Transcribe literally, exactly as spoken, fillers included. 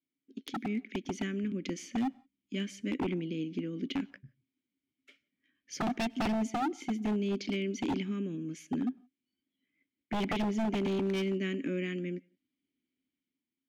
İki büyük ve gizemli hocası yas ve ölüm ile ilgili olacak. Sohbetlerimizin siz dinleyicilerimize ilham olmasını, birbirimizin deneyimlerinden öğrenmemiz